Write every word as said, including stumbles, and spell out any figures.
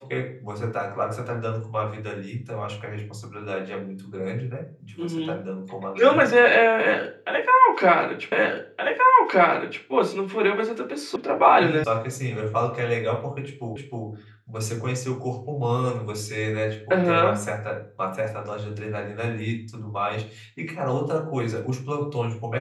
Porque você tá claro que você tá lidando com uma vida ali, então eu acho que a responsabilidade é muito grande, né, de você estar Uhum. lidando com uma Não, mas vida. é é é é legal, cara, tipo, é é legal, cara, tipo, pô, se não for eu vai ser outra pessoa, trabalho, Sim, né. só que assim, eu falo que é legal porque, tipo tipo, você conhecer o corpo humano, você, né, tipo, tem uma Aham. certa uma certa dose de adrenalina ali e tudo mais. E cara, outra coisa, os plantões, como é